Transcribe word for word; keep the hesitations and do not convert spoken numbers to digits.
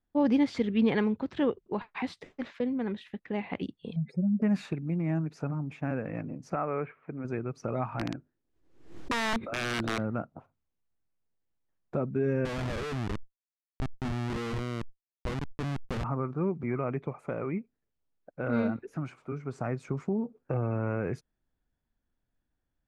هو دينا الشربيني، انا من كتر وحشت الفيلم انا مش فاكراه حقيقي يعني. بصراحة دينا الشربيني يعني بصراحة مش عارف، يعني صعب أوي أشوف فيلم زي ده بصراحة يعني. آه لا. طب آه، هقول بصراحة برضه بيقولوا عليه تحفة قوي. آه أنا امم. لسه ما شفتوش بس عايز أشوفه. آه